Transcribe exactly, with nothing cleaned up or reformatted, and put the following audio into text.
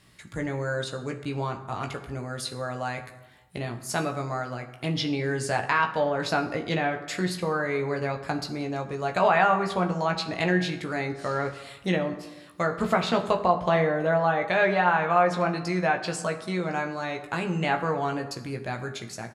entrepreneurs or would-be want entrepreneurs who are like, you know, some of them are like engineers at Apple or something, you know, true story, where they'll come to me and they'll be like, oh, I always wanted to launch an energy drink, or, a, you know, or a professional football player. They're like, oh yeah, I've always wanted to do that just like you. And I'm like, I never wanted to be a beverage executive.